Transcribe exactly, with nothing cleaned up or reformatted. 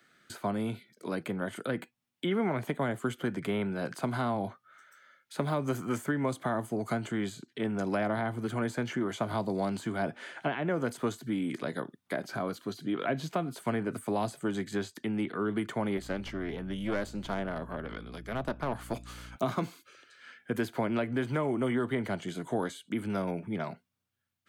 funny, like in retro, like even when I think when I first played the game, that somehow, somehow the the three most powerful countries in the latter half of the twentieth century were somehow the ones who had. And I know that's supposed to be like a that's how it's supposed to be, but I just thought it's funny that the philosophers exist in the early twentieth century, and the U S and China are part of it. Like they're not that powerful um, at this point. Like there's no no European countries, of course, even though you know